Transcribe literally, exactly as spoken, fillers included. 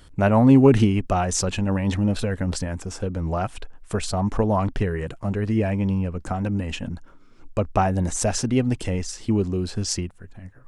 Not only would he, by such an arrangement of circumstances, have been left for some prolonged period under the agony of a condemnation, but by the necessity of the case he would lose his seat for Tancred.